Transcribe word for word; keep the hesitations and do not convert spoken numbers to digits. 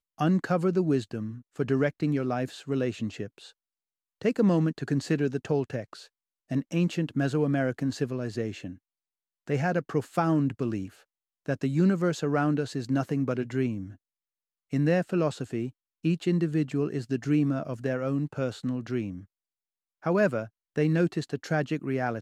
Uncover the wisdom for directing your life's relationships. Take a moment to consider the Toltecs, an ancient Mesoamerican civilization. They had a profound belief that the universe around us is nothing but a dream. In their philosophy, each individual is the dreamer of their own personal dream. However, they noticed a tragic reality.